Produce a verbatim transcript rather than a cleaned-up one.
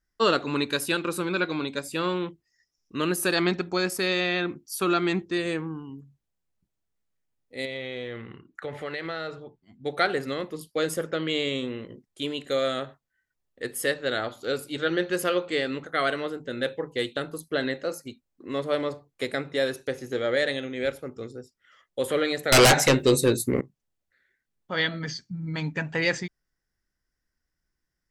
Toda la comunicación, resumiendo la comunicación, no necesariamente puede ser solamente mm, eh, con fonemas vo- vocales, ¿no? Entonces puede ser también química, etcétera. O sea, es- y realmente es algo que nunca acabaremos de entender porque hay tantos planetas y no sabemos qué cantidad de especies debe haber en el universo, entonces, o solo en esta galaxia, entonces, ¿no? Todavía me, me encantaría seguir